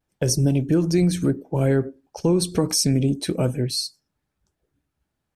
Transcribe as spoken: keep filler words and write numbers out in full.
As many buildings require close proximity to others.